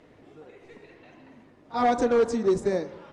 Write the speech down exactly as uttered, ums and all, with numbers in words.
I want to know what you they say.